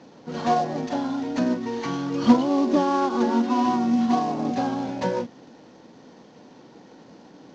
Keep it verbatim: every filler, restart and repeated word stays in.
Hold on, hold on, hold on.